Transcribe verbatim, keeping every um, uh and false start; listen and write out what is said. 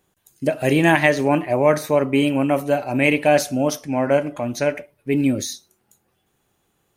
The arena has won awards for being one of America's most modern concert venues.